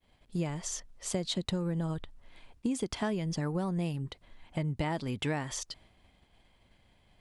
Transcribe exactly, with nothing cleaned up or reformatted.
"Yes," said Chateau Renaud. "These Italians are well named, and badly dressed."